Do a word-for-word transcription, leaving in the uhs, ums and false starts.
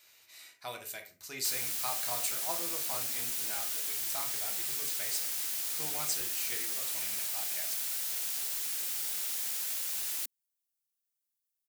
how it affected policing, pop culture, all the little fun ins and outs that we can talk about, because let's face it, who wants a shitty little twenty minute podcast?